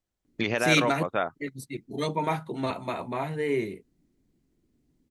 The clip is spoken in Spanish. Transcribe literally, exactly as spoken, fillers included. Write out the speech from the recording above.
Ligera de Sí, ropa, más, o sea. sí, ropa más, más, más más de